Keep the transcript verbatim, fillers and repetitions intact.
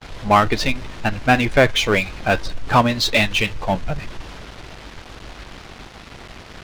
Marketing and Manufacturing at Cummins Engine Company.